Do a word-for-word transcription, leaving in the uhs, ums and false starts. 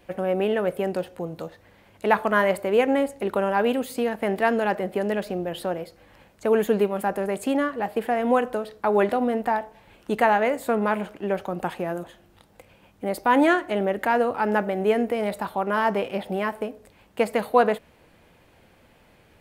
los nueve mil novecientos puntos. En la jornada de este viernes, el coronavirus sigue centrando la atención de los inversores. Según los últimos datos de China, la cifra de muertos ha vuelto a aumentar y cada vez son más los, los contagiados. En España, el mercado anda pendiente en esta jornada de SNIACE, que este jueves